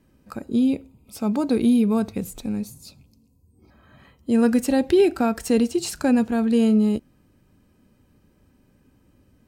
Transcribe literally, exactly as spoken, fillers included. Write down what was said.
и свободу и его ответственность. И логотерапия как теоретическое направление